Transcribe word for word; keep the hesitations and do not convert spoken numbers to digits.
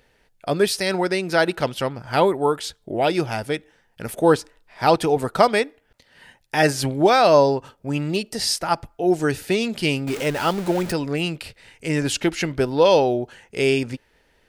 understand where the anxiety comes from, how it works, why you have it, and of course, how to overcome it. As well, we need to stop overthinking, and I'm going to link in the description below a